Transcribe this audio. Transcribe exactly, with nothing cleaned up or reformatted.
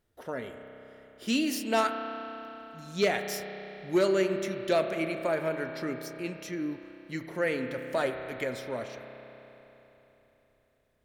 crane. He's not yet willing to dump eighty-five hundred troops into Ukraine to fight against Russia.